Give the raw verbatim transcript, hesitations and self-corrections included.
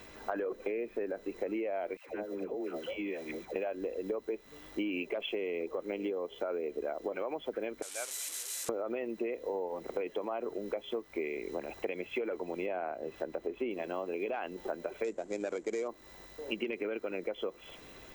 a lo que es la Fiscalía Regional uno, aquí en General López y calle Cornelio Saavedra. Bueno, vamos a tener que hablar nuevamente o retomar un caso que, bueno, estremeció la comunidad santafesina, ¿no? Del Gran Santa Fe, también de Recreo, y tiene que ver con el caso